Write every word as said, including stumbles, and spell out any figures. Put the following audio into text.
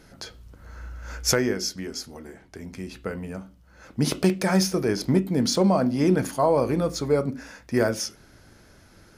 Sei es, wie es wolle, denke ich bei mir. Mich begeisterte es, mitten im Sommer an jene Frau erinnert zu werden, die als